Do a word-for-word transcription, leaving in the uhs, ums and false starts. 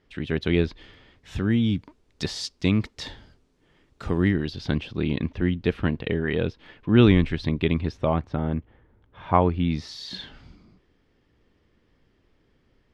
three, right? So he has three distinct careers, essentially, in three different areas. Really interesting getting his thoughts on how he's